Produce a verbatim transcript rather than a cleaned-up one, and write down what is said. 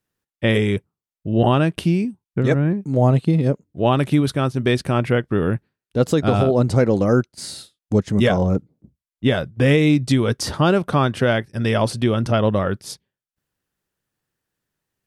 a Waunakee, yep. right? Waunakee, yep. Waunakee, Wisconsin-based contract brewer. That's like the uh, whole Untitled Arts, whatchamacallit. Yeah. Yeah, they do a ton of contract, and they also do Untitled Arts.